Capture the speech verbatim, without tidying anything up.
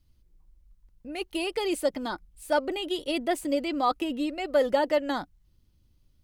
में केह् करी सकनां? सभनें गी एह् दस्सने दे मौके गी में बलगा करनां।